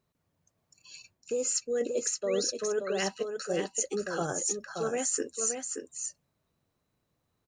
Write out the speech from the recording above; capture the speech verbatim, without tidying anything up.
This would expose photographic plates and cause fluorescence.